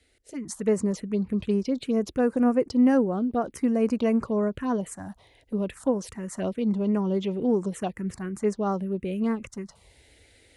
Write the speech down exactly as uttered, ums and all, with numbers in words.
Since the business had been completed, she had spoken of it to no one but to Lady Glencora Palliser, who had forced herself into a knowledge of all the circumstances while they were being acted.